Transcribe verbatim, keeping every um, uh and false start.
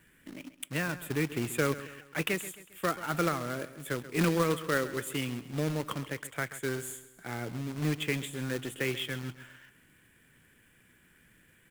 Yeah, absolutely. So I guess for Avalara, so in a world where we're seeing more and more complex taxes, uh, new changes in legislation,